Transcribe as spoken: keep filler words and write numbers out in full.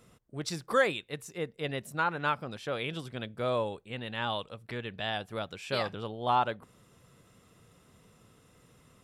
which is great. It's it and it's not a knock on the show. Angel's going to go in and out of good and bad throughout the show. Yeah. There's a lot of